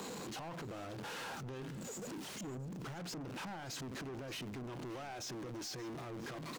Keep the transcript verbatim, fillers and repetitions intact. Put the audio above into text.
talk about, that you know, perhaps in the past we could have actually given up the last and got the same outcome.